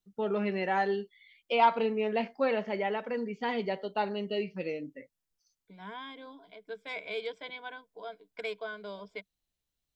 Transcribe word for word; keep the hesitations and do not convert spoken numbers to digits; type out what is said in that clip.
por lo general eh, aprendió en la escuela, o sea, ya el aprendizaje ya totalmente diferente. Claro, entonces ellos se animaron cuando, cuando se